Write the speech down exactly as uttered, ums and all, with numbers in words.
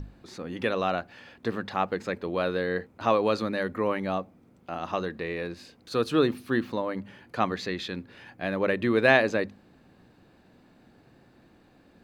So you get a lot of different topics like the weather, how it was when they were growing up, uh, how their day is. So it's really free-flowing conversation. And what I do with that is I